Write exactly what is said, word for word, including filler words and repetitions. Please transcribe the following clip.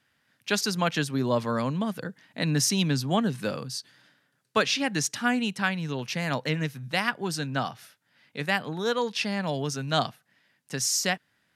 just as much as we love our own mother, and Nasim is one of those. But she had this tiny, tiny little channel, and if that was enough, if that little channel was enough to set